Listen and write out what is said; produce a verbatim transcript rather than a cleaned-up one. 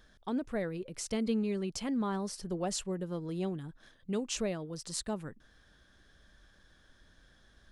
On the prairie, extending nearly ten miles to the westward of the Leona, no trail was discovered.